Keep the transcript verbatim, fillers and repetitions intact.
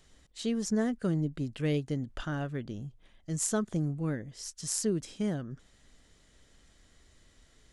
She was not going to be dragged into poverty and something worse to suit him.